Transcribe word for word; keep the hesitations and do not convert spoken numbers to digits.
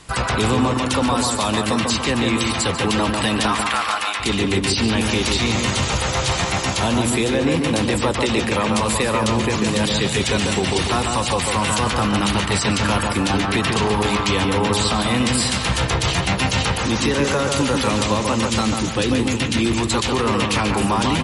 Efa manomboka mahazo valy eto amintsika ny fitsaboana mitaingana telemedicine ankehitriny. Any ivelany nandefa telegrama fiarahamonina amin'ny archevêque ny Bogotà Papa François tamin'ny nahatesan'ny cardinal Pedro Idiano Sáenz. Niteraka tondradrano vavana tany Dubai ny rotsakora ny trango omaly